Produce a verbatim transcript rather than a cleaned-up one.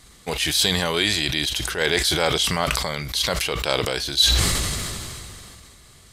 Once you've seen how easy it is to create Exadata Smart Clone snapshot databases,